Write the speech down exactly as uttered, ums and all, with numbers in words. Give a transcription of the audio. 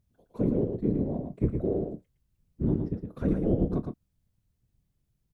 北海道っていうのは結構、まあ、なんていうんですか、開放価格